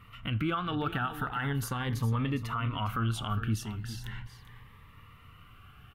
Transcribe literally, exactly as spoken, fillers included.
And be on the lookout for Ironside's limited time offers on P Cs.